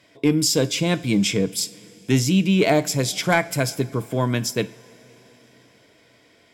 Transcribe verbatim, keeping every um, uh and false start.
IMSA Championships, the Z D X has track-tested performance that